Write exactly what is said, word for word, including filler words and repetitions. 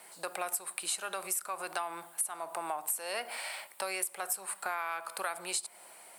do placówki Środowiskowy Dom Samopomocy. To jest placówka, która w mieście